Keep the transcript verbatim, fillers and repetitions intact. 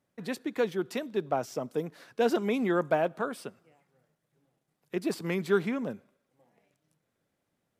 Just because you're tempted by something doesn't mean you're a bad person. It just means you're human.